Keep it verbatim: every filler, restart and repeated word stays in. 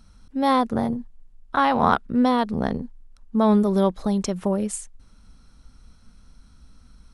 "Madeline, I want Madeline," moaned the little plaintive voice.